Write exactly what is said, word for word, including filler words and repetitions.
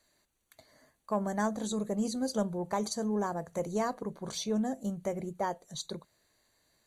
Com en altres organismes, l'embolcall cel·lular bacterià proporciona integritat estructural.